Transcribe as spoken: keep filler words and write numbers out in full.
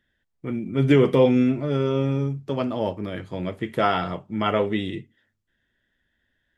มันมันอยู่ตรงเอ่อตะวันออกหน่อยของแอฟริกาครับมาราวี